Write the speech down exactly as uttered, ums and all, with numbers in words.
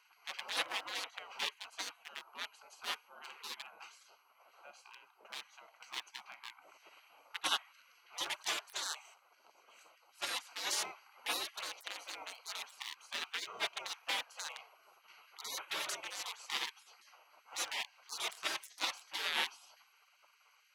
if we're going to make it safe for books and stuff, we're going to leave it in this, this direction, because that's what I have. Okay, number thirteen. So it's being manipulated using the intercepts. So if you're looking at thirteen, and you're building the intercepts, remember, intercepts S P S.